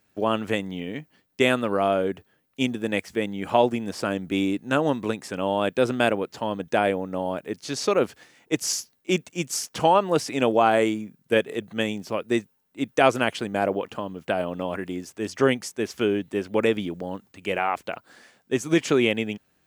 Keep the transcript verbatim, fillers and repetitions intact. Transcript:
one venue, down the road, into the next venue, holding the same beer. No one blinks an eye. It doesn't matter what time of day or night. It's just sort of, it's it it's timeless in a way that it means like there, it doesn't actually matter what time of day or night it is. There's drinks, there's food, there's whatever you want to get after. There's literally anything